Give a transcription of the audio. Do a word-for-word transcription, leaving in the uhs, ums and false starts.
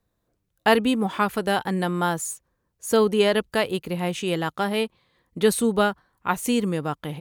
عربی محافظة النماص سعودی عرب کا ایک رہائشی علاقہ ہے جو صوبہ عسیر میں واقع ہے۔